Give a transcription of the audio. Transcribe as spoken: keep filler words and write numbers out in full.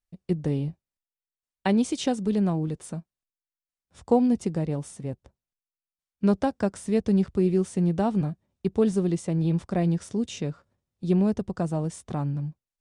идеи. Они сейчас были на улице. В комнате горел свет. Но так как свет у них появился недавно, и пользовались они им в крайних случаях, ему это показалось странным.